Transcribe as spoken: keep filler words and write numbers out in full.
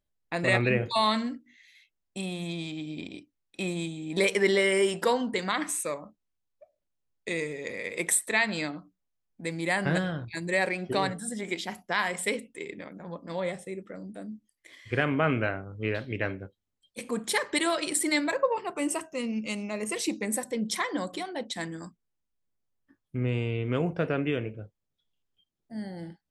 Andrea, Andrea. Rincón, y, y le, le dedicó un temazo eh, extraño de Miranda ah, a Andrea Rincón. Sí. Entonces dije, ya está, es este, no, no, no voy a seguir preguntando. Gran banda, Miranda. Escuchá, pero sin embargo vos no pensaste en, en Ale Sergi, pensaste en Chano. ¿Qué onda Chano? Me, me gusta Tambiónica. Mm.